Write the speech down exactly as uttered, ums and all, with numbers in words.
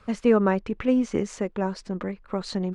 "As the Almighty pleases," said Glastonbury, crossing him.